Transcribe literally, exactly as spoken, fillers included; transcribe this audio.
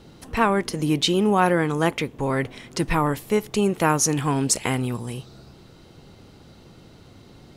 power to the Eugene Water and Electric Board to power fifteen thousand homes annually.